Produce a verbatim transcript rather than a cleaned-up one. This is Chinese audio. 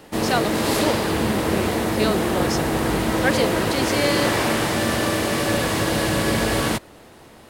效的辅助，挺有娱乐性的，而且这些。